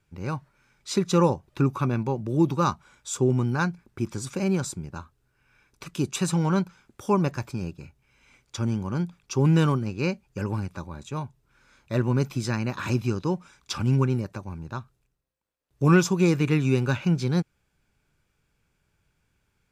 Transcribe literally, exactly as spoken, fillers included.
인데요. 실제로 들국화 멤버 모두가 소문난 비틀즈 팬이었습니다. 특히 최성호는 폴 맥카트니에게, 전인권은 존 레논에게 열광했다고 하죠. 앨범의 디자인의 아이디어도 전인권이 냈다고 합니다. 오늘 소개해드릴 유행가 행진은